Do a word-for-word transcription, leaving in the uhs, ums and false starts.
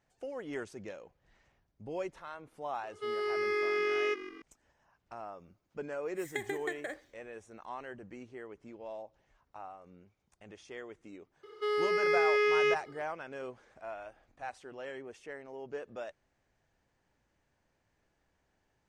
Four years ago. Boy, time flies when you're having fun, right? Um, but no, it is a joy. It is an honor to be here with you all um, and to share with you a little bit about my background. I know uh, Pastor Larry was sharing a little bit, but